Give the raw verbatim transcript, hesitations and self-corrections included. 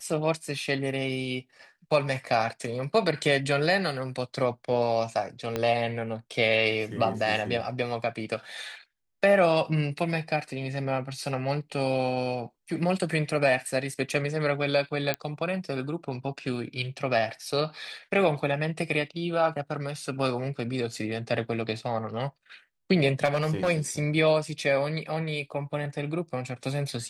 So forse sceglierei Paul McCartney, un po' perché John Lennon è un po' troppo, sai, John Lennon, ok, va Sì, sì, bene, sì. abbiamo, abbiamo capito. Però mh, Paul McCartney mi sembra una persona molto più, molto più introversa rispetto, cioè mi sembra quel, quel componente del gruppo un po' più introverso, però con quella mente creativa che ha permesso poi comunque ai Beatles di diventare quello che sono, no? Quindi entravano un Sì, po' in sì, sì. simbiosi, cioè ogni, ogni componente del gruppo in un certo senso